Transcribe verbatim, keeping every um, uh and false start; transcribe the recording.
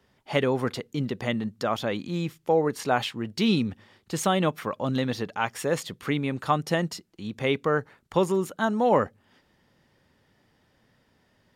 Head over to independent.ie forward slash redeem to sign up for unlimited access to premium content, e-paper, puzzles and more.